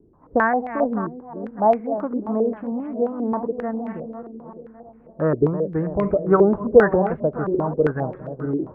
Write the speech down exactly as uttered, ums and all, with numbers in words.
Tá sorrindo, mas infelizmente ninguém abre para ninguém. É, bem, bem pontual. E eu acho importante essa questão, por exemplo, de